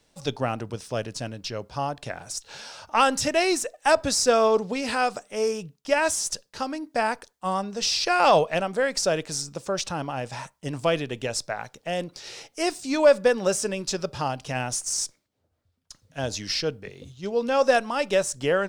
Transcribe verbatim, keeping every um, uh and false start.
the Grounded with Flight Attendant Joe podcast. On today's episode, we have a guest coming back on the show, and I'm very excited because it's the first time I've invited a guest back. And if you have been listening to the podcasts, as you should be, you will know that my guest, Garen